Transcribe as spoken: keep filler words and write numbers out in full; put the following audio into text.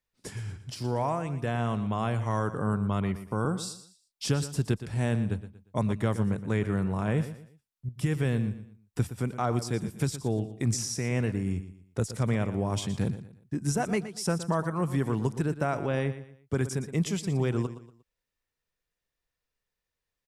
Drawing down my hard-earned money first, just to depend on the government later in life, given the, I would say, the fiscal insanity that's coming out of Washington. Does that make sense, Mark? I don't know if you ever looked at it that way, but it's an interesting way to look.